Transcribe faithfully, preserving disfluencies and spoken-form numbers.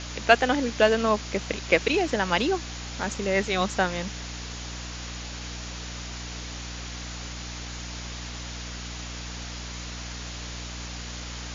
El plátano es el plátano que, frí- que fríe, es el amarillo. Así le decimos también.